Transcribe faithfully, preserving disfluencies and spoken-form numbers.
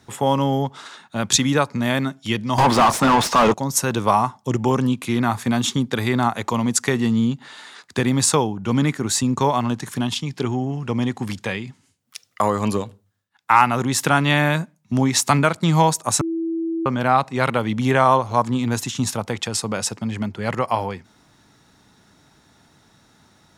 mikrofonu přivítat nejen jednoho vzácného hosta, ale dokonce dva odborníky na finanční trhy, na ekonomické dění, kterými jsou Dominik Rusínko, analytik finančních trhů. Dominiku, vítej. Ahoj, Honzo. A na druhé straně můj standardní host, a jsem velmi rád, Jarda Vybíral, hlavní investiční strateg ČSOB Asset Managementu. Jardo, ahoj.